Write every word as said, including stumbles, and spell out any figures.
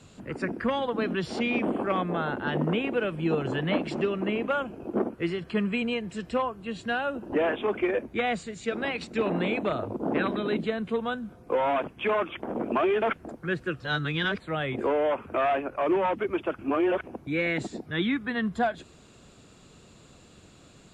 It's a call that we've received from a, a neighbour of yours, a next-door neighbour. Is it convenient to talk just now? Yeah, it's okay. Yes, it's your next-door neighbour, elderly gentleman. Oh, George Munginuck. Mister Munginuck, right. Oh, I, I know all about Mister Munginuck. Yes. Now, you've been in touch